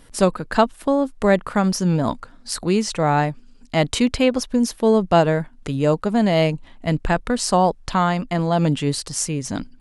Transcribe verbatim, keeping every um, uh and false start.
Soak a cupful of breadcrumbs in milk, squeeze dry, add two tablespoons full of butter, the yolk of an egg, and pepper, salt, thyme, and lemon juice to season.